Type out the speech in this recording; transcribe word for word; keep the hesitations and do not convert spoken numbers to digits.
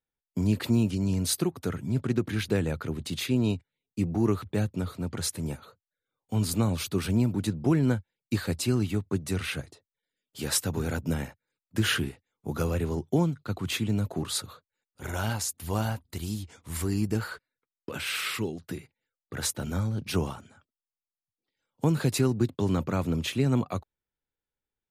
Ни книги, ни инструктор не предупреждали о кровотечении и бурых пятнах на простынях. Он знал, что жене будет больно, и хотел ее поддержать. «Я с тобой, родная. Дыши», — уговаривал он, как учили на курсах. «Раз, два, три, выдох». «Пошел ты», — простонала Джоанна. Он хотел быть полноправным членом